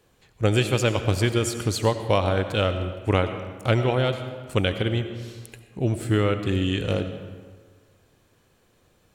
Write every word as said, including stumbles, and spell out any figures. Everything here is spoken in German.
Und an sich, was einfach passiert ist, Chris Rock war halt, ähm, wurde halt angeheuert von der Academy, um für die äh,